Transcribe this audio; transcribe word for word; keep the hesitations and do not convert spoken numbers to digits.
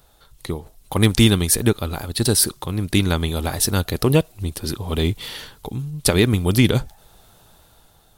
kiểu có niềm tin là mình sẽ được ở lại, và chứ thật sự có niềm tin là mình ở lại sẽ là cái tốt nhất. Mình thật sự hồi đấy cũng chả biết mình muốn gì nữa.